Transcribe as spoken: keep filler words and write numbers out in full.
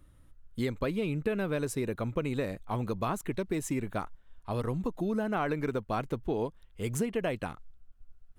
என் பையன் இன்டர்னா வேலை செய்யற கம்பெனில அவங்க பாஸ் கிட்ட பேசியிருக்கான். அவர் ரொம்ப கூலான ஆளுங்கறத பார்த்தப்போ எக்ஸைட்டட் ஆயிட்டான்.